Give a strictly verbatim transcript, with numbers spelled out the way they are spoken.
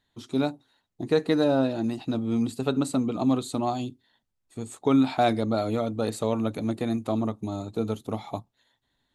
مشكلة. كده كده يعني احنا بنستفاد مثلا بالقمر الصناعي في, في كل حاجة بقى، يقعد بقى يصور لك أماكن أنت عمرك ما تقدر تروحها.